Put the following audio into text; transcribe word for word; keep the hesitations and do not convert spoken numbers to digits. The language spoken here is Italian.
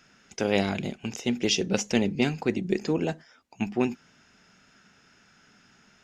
Torreale: un semplice bastone bianco di betulla con punte